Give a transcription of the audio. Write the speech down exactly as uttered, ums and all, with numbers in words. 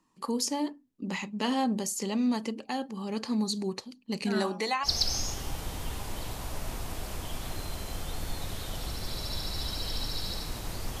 كوسة بحبها بس لما تبقى بهاراتها مظبوطة، لكن لو اه. دلع